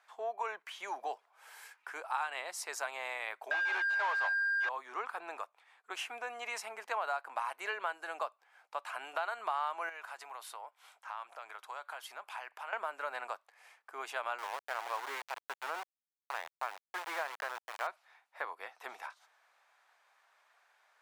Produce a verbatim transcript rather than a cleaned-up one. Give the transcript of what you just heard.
속을 비우고 그 안에 세상의 공기를 채워서 여유를 갖는 것, 그리고 힘든 일이 생길 때마다 그 마디를 만드는 것, 더 단단한 마음을 가짐으로써 다음 단계로 도약할 수 있는 발판을 만들어내는 것, 그것이야말로 대나무가 우리에게 가르쳐주는 하나의 꿀기가 아닐까 하는 생각 해보게 됩니다.